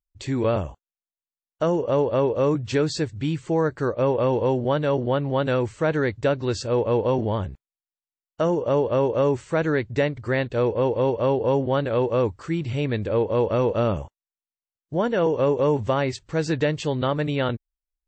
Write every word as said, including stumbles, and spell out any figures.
two zero zero zero zero zero Joseph B. Foraker zero zero zero one zero one one zero Frederick Douglass zero zero zero one zero zero zero zero Frederick Dent Grant zero zero zero zero one zero zero Creed Haymond zero zero zero zero one zero zero zero Vice Presidential Nominee on